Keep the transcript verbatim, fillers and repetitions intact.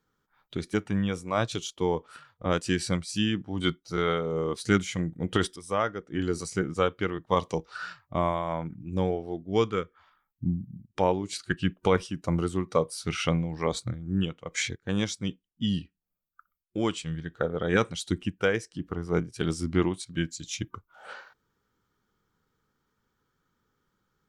То есть это не значит, что ти эс эм си будет в следующем, ну, то есть за год или за, след... за первый квартал Нового года получит какие-то плохие там результаты, совершенно ужасные. Нет вообще. Конечно, и очень велика вероятность, что китайские производители заберут себе эти чипы.